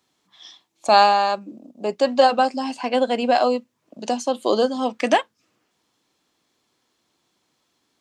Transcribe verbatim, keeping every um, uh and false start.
فبتبدأ بقى تلاحظ حاجات غريبة أوي بتحصل في أوضتها وكده